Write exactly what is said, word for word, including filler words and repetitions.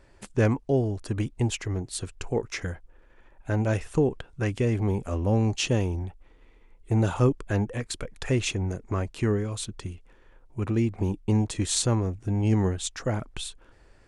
them all to be instruments of torture, and I thought they gave me a long chain, in the hope and expectation that my curiosity would lead me into some of the numerous traps